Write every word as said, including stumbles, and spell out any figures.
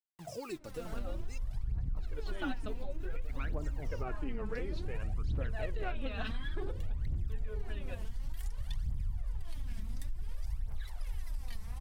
Holy patama. I want to think about being a Rays fan for start. They've got yeah. They're doing pretty good.